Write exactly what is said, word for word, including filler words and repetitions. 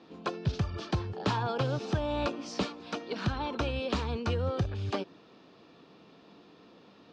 out of place. You hide behind your face.